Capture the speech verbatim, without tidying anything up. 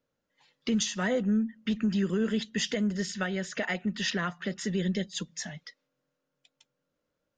Den Schwalben bieten die Röhrichtbestände des Weihers geeignete Schlafplätze während der Zugzeit.